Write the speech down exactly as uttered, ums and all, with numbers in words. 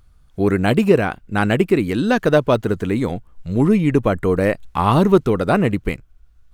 ஒரு நடிகரா நான் நடிக்கிற எல்லா கதாபாத்திரத்துலயும் முழு ஈடுபாட்டோட, ஆர்வத்தோட தான் நடிப்பேன்.